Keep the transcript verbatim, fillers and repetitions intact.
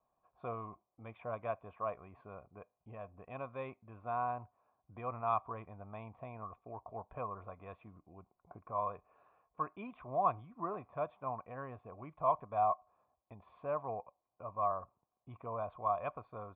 So make sure I got this right, Lisa. That you have the innovate, design, build and operate, and the maintain, or the four core pillars, I guess you would could call it. For each one, you really touched on areas that we've talked about in several of our EcoSY episodes.